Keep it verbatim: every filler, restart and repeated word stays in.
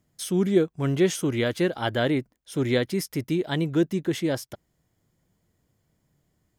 सूर्य म्हणजे सुर्याचेर आदारीत, सुर्याची स्थिती आनी गती कशी आसता.